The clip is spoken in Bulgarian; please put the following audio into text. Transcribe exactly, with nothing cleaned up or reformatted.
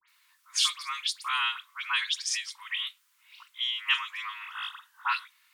защото знам, че това веднага ще се изгори и няма да имам а,